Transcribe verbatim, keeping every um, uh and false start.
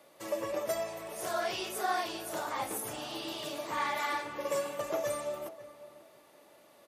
تویی تویی تو هستی هرم